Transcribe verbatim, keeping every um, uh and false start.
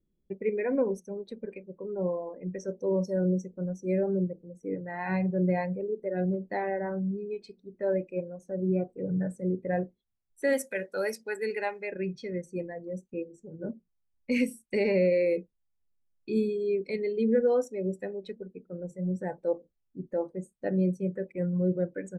El primero me gustó mucho porque fue cuando empezó todo, o sea, donde se conocieron, donde conocieron a Aang, donde Ángel literalmente era un niño chiquito de que no sabía qué onda, o sea, literal, se despertó después del gran berrinche de cien años que hizo, ¿no? Este, y en el libro dos me gusta mucho porque conocemos a Toph, y Toph es también siento que un muy buen personaje